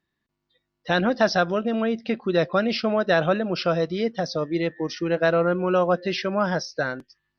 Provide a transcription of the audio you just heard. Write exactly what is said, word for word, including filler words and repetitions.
تنها تصور نمایید که کودکان شما در حال مشاهده تصاویر پرشور قرار ملاقات شما هستند.